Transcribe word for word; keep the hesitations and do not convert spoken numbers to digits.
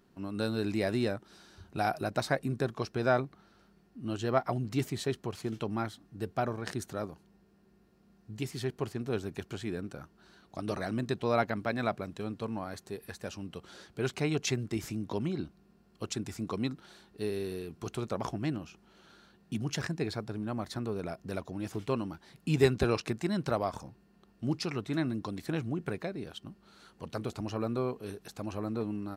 del día a día, la, la tasa intercospedal nos lleva a un dieciséis por ciento más de paro registrado. dieciséis por ciento desde que es presidenta, cuando realmente toda la campaña la planteó en torno a este, este asunto. Pero es que hay ochenta y cinco mil eh, puestos de trabajo menos y mucha gente que se ha terminado marchando de la, de la comunidad autónoma. Y de entre los que tienen trabajo, muchos lo tienen en condiciones muy precarias, ¿no? Por tanto, estamos hablando, eh, estamos hablando de una